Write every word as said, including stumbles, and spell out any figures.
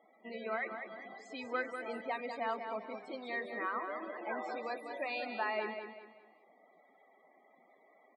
New York. She works in Pierre Michel for fifteen years now, and she was trained by